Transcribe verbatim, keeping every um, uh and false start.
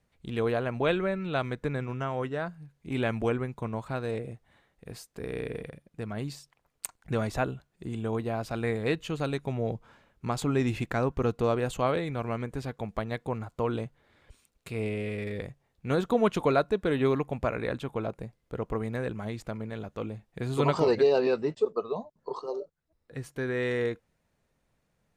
Y luego ya la envuelven, la meten en una olla y la envuelven con hoja de, este, de maíz, de maizal. Y luego ya sale hecho, sale como más solidificado, pero todavía suave. Y normalmente se acompaña con atole, que no es como chocolate, pero yo lo compararía al chocolate. Pero proviene del maíz también el atole. Eso es una ¿Hoja de qué habías dicho, perdón? Hoja de... Este de...